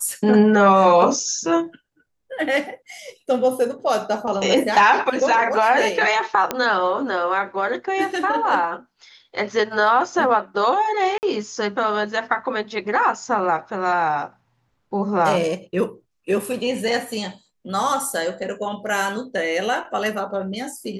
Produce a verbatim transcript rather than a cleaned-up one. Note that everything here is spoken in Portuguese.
Nossa. Então você não pode estar falando assim, ah, Tá, que pois bom, agora que eu gostei. ia falar. Não, não, agora que eu ia falar. É dizer, nossa, eu adorei isso. E pelo menos ia ficar comendo de graça lá pela, por lá. É, eu, eu fui dizer assim, nossa, eu quero comprar Nutella para levar para minhas filhas